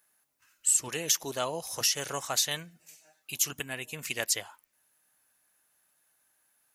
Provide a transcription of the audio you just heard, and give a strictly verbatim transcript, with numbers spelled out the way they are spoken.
Zure esku dago Jose Rojasen itzulpenarekin fidatzea.